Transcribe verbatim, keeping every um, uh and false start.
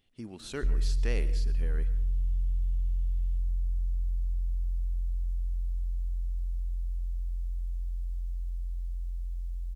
He will certainly stay, said Harry.